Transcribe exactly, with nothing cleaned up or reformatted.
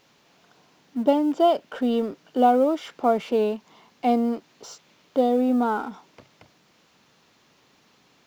Benzac Cream La Roche Porsay and Sterimar